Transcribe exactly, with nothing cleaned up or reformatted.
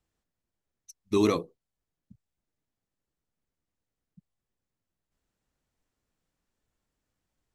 Duro.